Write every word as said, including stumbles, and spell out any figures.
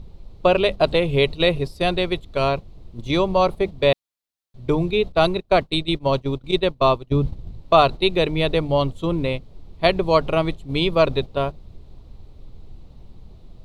ਉੱਪਰਲੇ ਅਤੇ ਹੇਠਲੇ ਹਿੱਸਿਆਂ ਦੇ ਵਿਚਕਾਰ ਜਿਓਮੌਰਫਿਕ ਬੈਰੀਅਰ ਡੂੰਘੀ ਤੰਗ ਘਾਟੀ ਦੀ ਮੌਜੂਦਗੀ ਦੇ ਬਾਵਜੂਦ ਭਾਰਤੀ ਗਰਮੀਆਂ ਦੇ ਮੌਨਸੂਨ ਨੇ ਹੈੱਡਵਾਟਰਾਂ ਵਿੱਚ ਮੀਂਹ ਵਰ ਦਿੱਤਾ।